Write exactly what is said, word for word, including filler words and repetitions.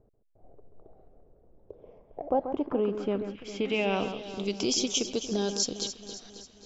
под прикрытием сериал две тысячи пятнадцать